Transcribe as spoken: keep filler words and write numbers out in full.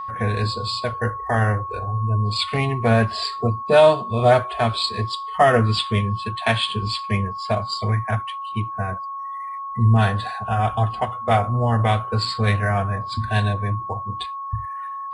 is a separate part of the, than the screen, but with Dell laptops, it's part of the screen. It's attached to the screen itself, so we have to keep that in mind. Uh, I'll talk about more about this later on. It's kind of important.